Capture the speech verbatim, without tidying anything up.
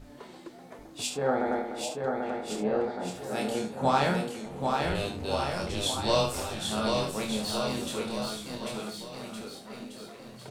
Sharing, sharing, sharing. Thank you, choir. Thank you, choir. And uh, I just love, just love bringing us into it.